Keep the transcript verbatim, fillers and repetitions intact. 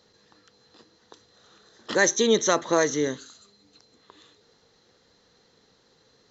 гостиница абхазия